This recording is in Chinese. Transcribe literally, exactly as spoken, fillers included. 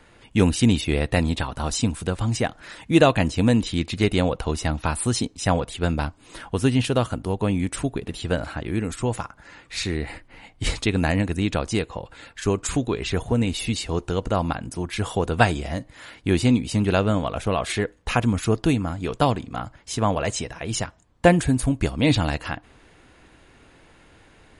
用心理学带你找到幸福的方向。遇到感情问题，直接点我头像发私信向我提问吧。我最近收到很多关于出轨的提问哈，有一种说法是这个男人给自己找借口，说出轨是婚内需求得不到满足之后的外延。有些女性就来问我了，说老师，他这么说对吗？有道理吗？希望我来解答一下。单纯从表面上来看，